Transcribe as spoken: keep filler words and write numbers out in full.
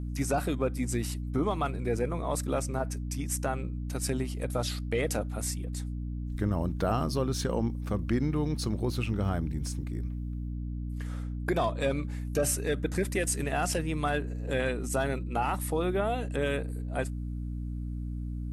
Die Sache, über die sich Böhmermann in der Sendung ausgelassen hat, die ist dann tatsächlich etwas später passiert. Genau, und da soll es ja um Verbindungen zum russischen Geheimdiensten gehen. Genau, ähm, das äh, betrifft jetzt in erster Linie mal äh, seinen Nachfolger äh, als